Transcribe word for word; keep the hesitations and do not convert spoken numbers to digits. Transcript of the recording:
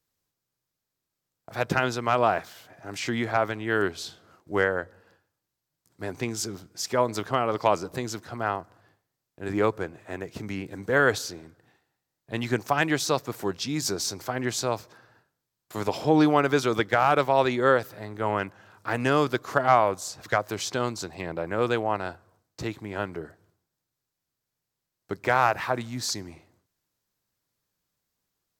I've had times in my life, and I'm sure you have in yours, where, man, things have, skeletons have come out of the closet, things have come out into the open, and it can be embarrassing. And you can find yourself before Jesus and find yourself before the Holy One of Israel, the God of all the earth, and going, I know the crowds have got their stones in hand. I know they want to take me under. But God, how do you see me?